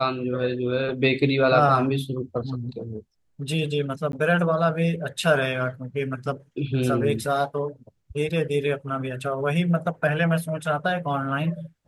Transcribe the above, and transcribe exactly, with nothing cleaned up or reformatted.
काम जो है जो है बेकरी वाला हाँ। काम भी शुरू कर हम्म, सकते हो। जी जी, मतलब ब्रेड वाला भी अच्छा रहेगा, क्योंकि मतलब सब एक हम्म। साथ हो, धीरे धीरे अपना भी अच्छा हो। वही मतलब पहले मैं सोच रहा था एक ऑनलाइन